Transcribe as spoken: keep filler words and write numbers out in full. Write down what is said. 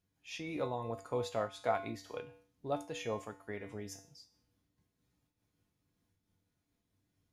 She, along with co-star Scott Eastwood, left the show for creative reasons.